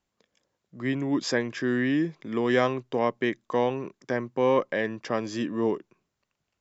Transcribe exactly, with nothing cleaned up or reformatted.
Greenwood Sanctuary Loyang Tua Pek Kong Temple and Transit Road